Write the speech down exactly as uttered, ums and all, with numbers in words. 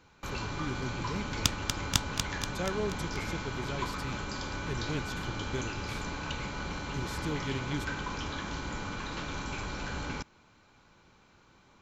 for the Rio Grande plant. Tyrone took a sip of his iced tea and winced from the bitterness. He was still getting used to it.